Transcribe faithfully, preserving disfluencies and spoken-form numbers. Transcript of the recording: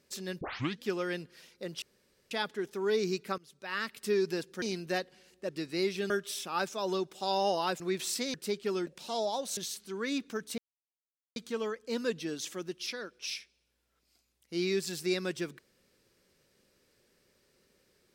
And in particular, in, in chapter three, he comes back to this that, that division. I follow Paul. I've, we've seen particular Paul also has three particular images for the church. He uses the image of